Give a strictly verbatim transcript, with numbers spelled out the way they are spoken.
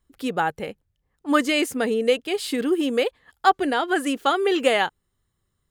کی بات ہے! مجھے اس مہینے کے شروع ہی میں اپنا وظیفہ مل گیا!